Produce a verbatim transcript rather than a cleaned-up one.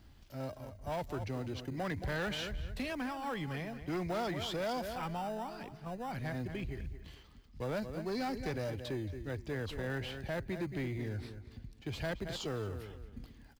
Uh, Alford joined us. Good morning, Parrish. Tim, how are you, man? Doing well. Yourself? I'm all right. All right. Happy to be here. Well, that, we like that attitude right there, Parrish. Happy to be here. Just happy to serve.